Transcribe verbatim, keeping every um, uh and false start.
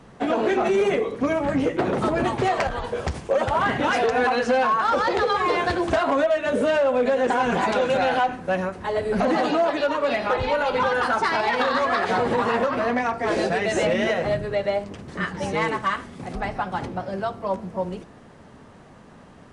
Không biết đi. Vừa vừa hiện vừa được chết à. Dancer. Sao không biếtเป็น dancer มันก็จะสร้างถ่ายรูปได้ไหมครับได้ครับอะไรพี่โน้พี่โน้ไปไหนครับเพราะเรามีโทรศัพท์ถ่ายรูปได้ไหมครับถ่ายรูปได้ไหมครับการได้สิอะไรเบเบอ่ะเพลงแรกนะคะอธิบายฟังก่อนบังเอิญโลกโปรพรมนี้